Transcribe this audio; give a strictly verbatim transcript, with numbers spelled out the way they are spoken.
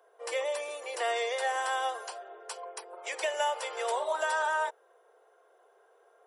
You can love me your whole life.